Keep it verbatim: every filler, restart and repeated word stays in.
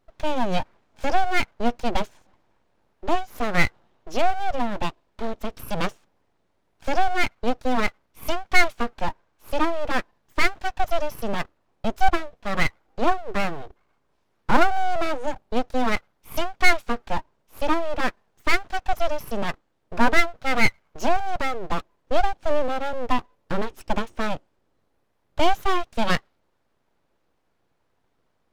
経由鶴間行きです。電車はじゅうにりょうで到着します。鶴間行きは新快速白色三角印のいちばんからよんばん。大新今津行きは新快速白色三角印のごばんからじゅうにばんでに列に並んでお待ちください。停車駅は